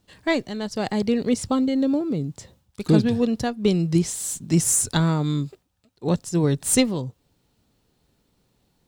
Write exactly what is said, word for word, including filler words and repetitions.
Right, and that's why I didn't respond in the moment. Because Good. we wouldn't have been this, this um, what's the word, civil.